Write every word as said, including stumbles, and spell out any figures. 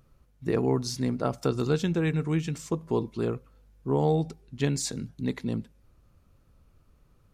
The award is named after the legendary Norwegian football player Roald Jensen, nicknamed